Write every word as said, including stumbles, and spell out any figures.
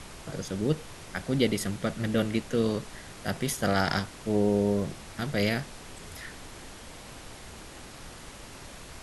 tersebut aku jadi sempat ngedown gitu. Tapi setelah aku apa ya